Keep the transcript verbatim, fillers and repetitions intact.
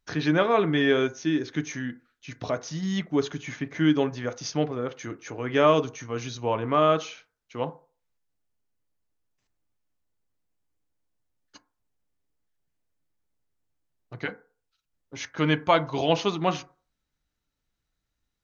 très général, mais euh, tu sais, est-ce que tu, tu pratiques ou est-ce que tu fais que dans le divertissement, c'est-à-dire que tu, tu regardes ou tu vas juste voir les matchs, tu vois? Ok. Je connais pas grand-chose. Moi, je...